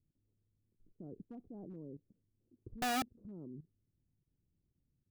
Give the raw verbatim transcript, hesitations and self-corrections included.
Sorry, fuck that noise. Please come.